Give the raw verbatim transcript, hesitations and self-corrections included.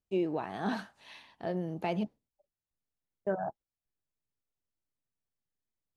去玩啊。嗯，白天。